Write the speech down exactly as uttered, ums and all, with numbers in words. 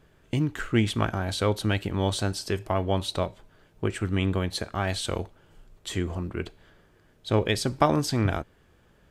increase my I S O to make it more sensitive by one stop, which would mean going to I S O two hundred. So it's a balancing that.